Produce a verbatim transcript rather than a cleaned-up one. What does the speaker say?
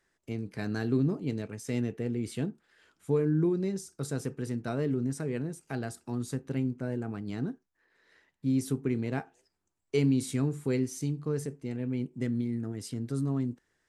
en Canal uno y en R C N Televisión. Fue el lunes, o sea, se presentaba de lunes a viernes a las once treinta de la mañana y su primera emisión fue el cinco de septiembre de mil novecientos noventa.